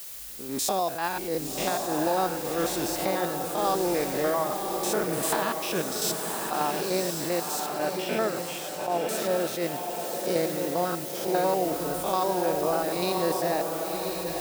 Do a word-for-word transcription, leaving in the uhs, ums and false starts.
We saw that in Canon one versus Canon following. There are certain factions uh, in this uh, church. Paul says in, in one twelve and following, what I mean is that